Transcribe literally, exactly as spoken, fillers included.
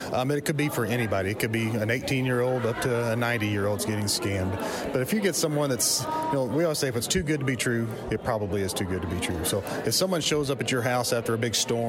Um, it could be for anybody. It could be an eighteen-year-old up to a ninety-year-old getting scammed. But if you get someone that's, you know, we always say if it's too good to be true, it probably is too good to be true. So if someone shows up at your house after a big storm,